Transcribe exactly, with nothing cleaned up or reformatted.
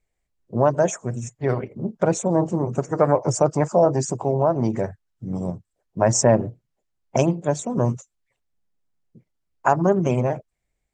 Uma das coisas que eu, impressionante, tanto que eu, tava, eu só tinha falado isso com uma amiga minha, mas sério, é impressionante a maneira.